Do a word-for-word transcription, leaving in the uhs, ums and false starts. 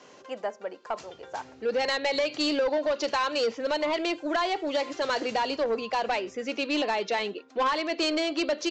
की दस बड़ी खबरों के साथ। लुधियाना एमएलए की लोगों को चेतावनी, सिंधवा नहर में कूड़ा या पूजा की सामग्री डाली तो होगी कार्रवाई, सीसीटीवी लगाए जाएंगे। मोहाली में तीन दिन की बच्ची